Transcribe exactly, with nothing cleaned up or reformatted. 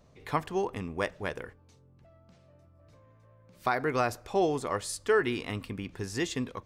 comfortable in wet weather. Fiberglass poles are sturdy and can be positioned